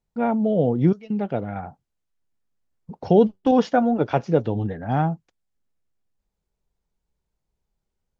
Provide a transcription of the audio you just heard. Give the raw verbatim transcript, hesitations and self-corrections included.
がもう有限だから、行動したもんが勝ちだと思うんだよな。